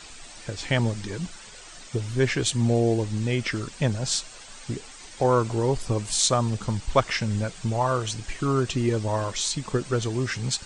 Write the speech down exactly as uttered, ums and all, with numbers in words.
as Hamlet did, the vicious mole of nature in us, the o'ergrowth of some complexion that mars the purity of our secret resolutions,